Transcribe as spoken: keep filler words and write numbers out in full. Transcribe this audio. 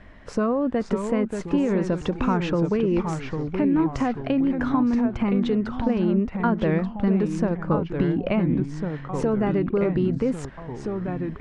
so that the said spheres of the partial waves cannot have any common tangent plane other than the circle B N, so that it will be this